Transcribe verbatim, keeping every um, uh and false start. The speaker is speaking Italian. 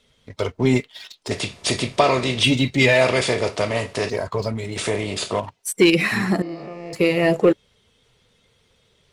Per cui se ti, se ti parlo di G D P R sai esattamente a cosa mi riferisco. Sì, Mm, che è quello